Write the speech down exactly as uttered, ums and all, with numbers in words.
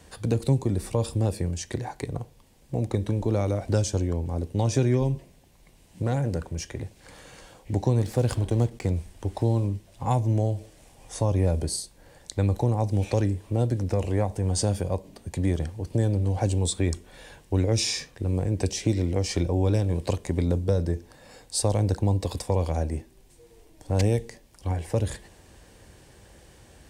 بدك تنقل الفراخ ما في مشكلة، حكينا ممكن تنقلها على إحدى عشر يوم، على اثني عشر يوم ما عندك مشكلة. بكون الفرخ متمكن، بكون عظمه صار يابس. لما يكون عظمه طري ما بيقدر يعطي مسافة كبيرة، واثنين انه حجمه صغير. والعش لما انت تشيل العش الاولاني وتركب اللبادة صار عندك منطقة فراغ عالية، فهيك راح الفرخ